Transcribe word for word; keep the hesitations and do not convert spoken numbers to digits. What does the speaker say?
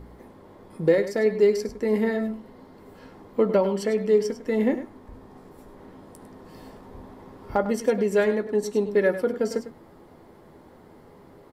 Back side देख सकते हैं और डाउन साइड देख सकते हैं। आप इसका डिज़ाइन अपनी स्क्रीन पे रेफर कर सकते हैं।